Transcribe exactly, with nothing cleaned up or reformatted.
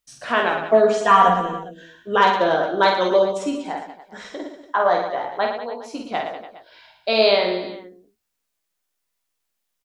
Kinda burst out of me like a like a little tea kettle. I like that, like a little tea kettle, and